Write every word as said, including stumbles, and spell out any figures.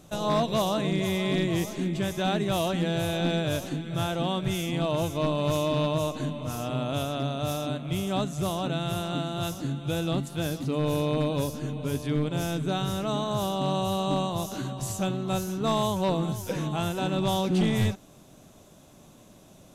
آقایی که دریای مرامی آقا، من نیاز دارم به لطف تو به جون زهرا. صلی الله علی الباکی.